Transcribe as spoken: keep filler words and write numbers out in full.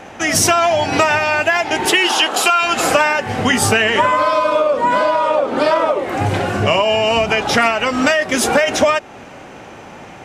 So mad and the t-shirt so sad, we say no, no, no. Oh, they try to make us pay twice.